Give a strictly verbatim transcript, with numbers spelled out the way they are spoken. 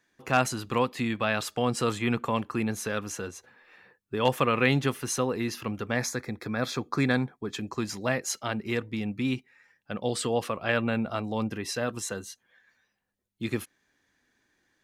podcast is brought to you by our sponsors, Unicorn Cleaning Services. They offer a range of facilities from domestic and commercial cleaning, which includes lets and Airbnb, and also offer ironing and laundry services. You can